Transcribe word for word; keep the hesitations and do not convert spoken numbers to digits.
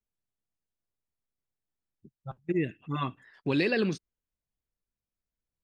صحيح اه. والليله اللي